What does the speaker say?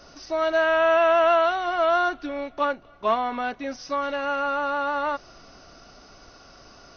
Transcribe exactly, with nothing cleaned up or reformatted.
الصلاة قد قامت الصلاة.